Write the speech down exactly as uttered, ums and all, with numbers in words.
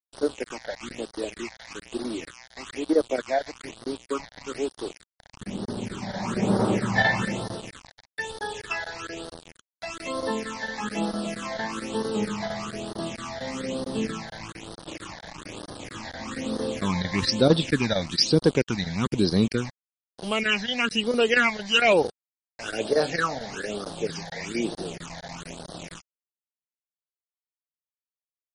tanta Catarina de Alexandria, mas ele apagado por mim quando você voltou. A Universidade Federal de Santa Catarina apresenta Uma nação na Segunda Guerra Mundial. A guerra é, um, é uma coisa horrível.